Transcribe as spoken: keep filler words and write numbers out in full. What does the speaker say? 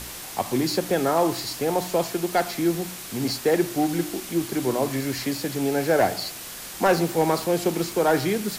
A Polícia Penal, o Sistema Socioeducativo, Ministério Público e o Tribunal de Justiça de Minas Gerais. Mais informações sobre os foragidos